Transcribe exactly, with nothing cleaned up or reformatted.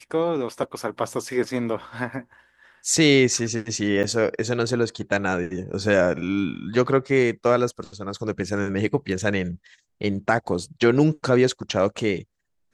México, los tacos al pastor sigue siendo. Sí, sí, sí, sí, eso, eso no se los quita a nadie. O sea, l- yo creo que todas las personas cuando piensan en México piensan en, en tacos. Yo nunca había escuchado que